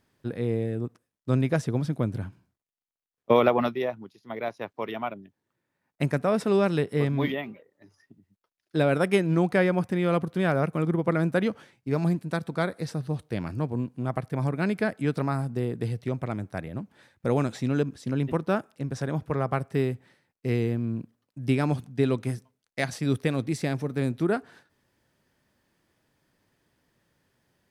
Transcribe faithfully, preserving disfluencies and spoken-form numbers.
Eh, do- don Nicasio, ¿cómo se encuentra? Hola, buenos días. Muchísimas gracias por llamarme. Encantado de saludarle. Pues muy Em, bien. la verdad que nunca habíamos tenido la oportunidad de hablar con el grupo parlamentario y vamos a intentar tocar esos dos temas, ¿no? Por un- una parte más orgánica y otra más de, de gestión parlamentaria, ¿no? Pero bueno, si no le, si no le Sí, importa, empezaremos por la parte, em, digamos, de lo que ha sido usted noticia en Fuerteventura.